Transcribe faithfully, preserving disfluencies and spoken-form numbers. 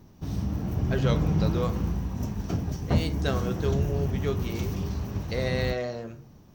Joga o computador? Então, eu tenho um videogame. É...